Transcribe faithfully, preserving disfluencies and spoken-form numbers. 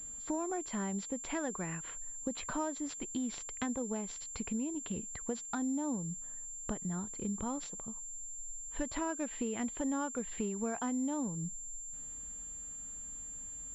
Former times the telegraph, which causes the East and the West to communicate, was unknown, but not impossible. Photography and phonography were unknown,